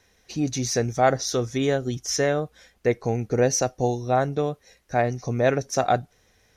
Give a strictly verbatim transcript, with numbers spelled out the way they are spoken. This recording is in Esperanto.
Iĝis en Varsovia Liceo de Kongresa Pollando kaj en komerca ad